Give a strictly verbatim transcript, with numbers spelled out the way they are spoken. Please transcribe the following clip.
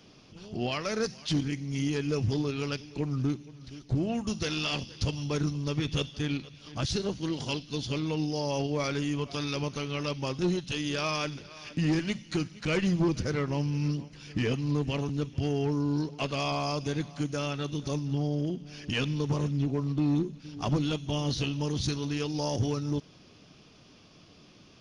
വളരെ ചുരുങ്ങിയ ലഫ്ളുകളെ കൊണ്ട് കൂടുതൽ അർത്ഥം വരുന്ന വിധത്തിൽ അഷ്റഫുൽ ഖൽഖ് സല്ലല്ലാഹു അലൈഹി വസല്ലമ തങ്ങളെ മദ്ഹ് ചെയ്യാൻ എനിക്ക് കഴിവ് തരണം എന്ന് പറഞ്ഞപ്പോൾ അതാ നിനക്ക് ഞാനത് തന്നു എന്ന് പറഞ്ഞുകൊണ്ട് അബുൽ അബ്ബാസ് അൽ മർസി റളിയല്ലാഹു അൻഹു